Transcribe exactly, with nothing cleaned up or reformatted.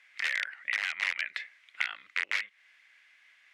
there in that moment. Um, but what